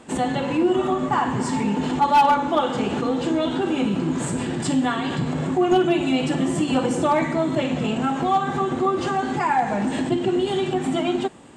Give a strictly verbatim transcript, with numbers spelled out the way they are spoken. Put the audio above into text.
and the beautiful tapestry of our multicultural communities. Tonight, we will bring you into the sea of historical thinking, a colorful cultural caravan that communicates the interest